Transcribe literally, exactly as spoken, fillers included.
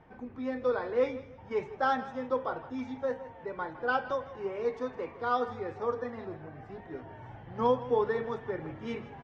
cumpliendo la ley y están siendo partícipes de maltrato y de hechos de caos y desorden en los municipios. No podemos permitir